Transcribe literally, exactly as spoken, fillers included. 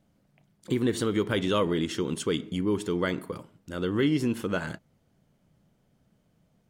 even if some of your pages are really short and sweet, you will still rank well. Now, the reason for that